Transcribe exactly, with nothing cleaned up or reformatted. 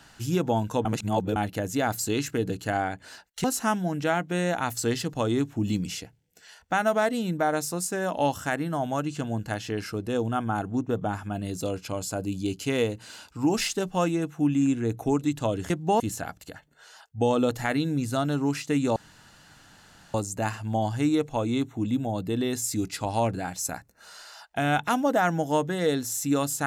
هی بانک‌ها به مرکزی افزایش پیدا کرد که باز هم منجر به افزایش پایه پولی میشه. بنابراین بر اساس آخرین آماری که منتشر شده، اونم مربوط به بهمن هزار و چهارصد و یک، رشد پایه پولی رکوردی تاریخی بازی ثبت کرد. بالاترین میزان رشد یازده ماهه پایه پولی معادل سی و چهار درصد. اما در مقابل سیاست